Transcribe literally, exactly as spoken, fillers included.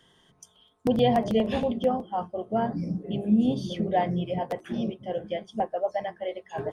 Mu gihe hakirebwa uburyo hakorwa imyishyuranire hagati y'ibitaro bya Kibagabaga n'Akarere ka Gasabo